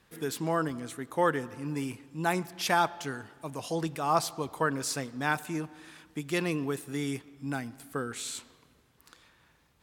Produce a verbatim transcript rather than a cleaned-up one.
This morning is recorded in the ninth chapter of the Holy Gospel according to Saint Matthew, beginning with the ninth verse.